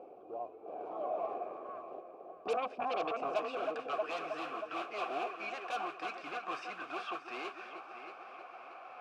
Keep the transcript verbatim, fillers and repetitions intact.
Pour en finir avec les actions que doivent réaliser nos deux héros, il est à noter qu'il est possible de sauter